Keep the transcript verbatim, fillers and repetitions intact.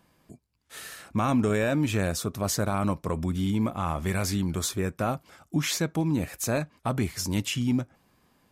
Mám dojem, že sotva se ráno probudím a vyrazím do světa, už se po mně chce, abych s něčím